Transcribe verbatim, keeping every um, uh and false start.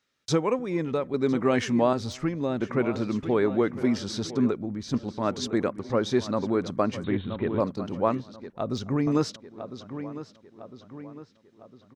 So what have we ended up with immigration-wise? A streamlined accredited employer work visa system that will be simplified to speed up the process. In other words, a bunch of visas get lumped into one. Uh, there's a green list.